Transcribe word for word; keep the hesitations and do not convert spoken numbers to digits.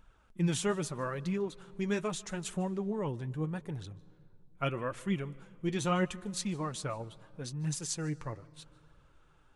In the service of our ideals, we may thus transform the world into a mechanism. Out of our freedom, we desire to conceive ourselves as necessary products.